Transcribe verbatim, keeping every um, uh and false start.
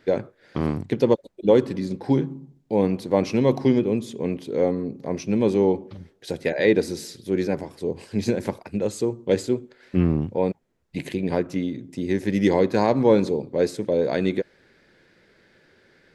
Ja. Mhm. Gibt aber Leute, die sind cool und waren schon immer cool mit uns und ähm, haben schon immer so gesagt, ja, ey, das ist so, die sind einfach so, die sind einfach anders so, weißt du? Mhm. Und die kriegen halt die, die Hilfe, die die heute haben wollen, so, weißt du, weil einige